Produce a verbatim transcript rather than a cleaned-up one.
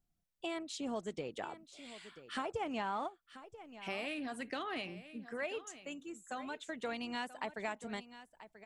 And she holds a day job. Holds a day job. Hi, Danielle. Hi, Danielle. Hey, how's it going? Hey, how's Great. It going? Thank you so Great. much for joining us. So I forgot to mention. I forgot.